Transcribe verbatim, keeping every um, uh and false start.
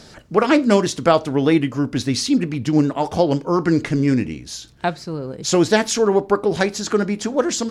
What I've noticed about the Related Group is they seem to be doing, I'll call them urban communities. Absolutely. So is that sort of what Brickell Heights is going to be too? What are some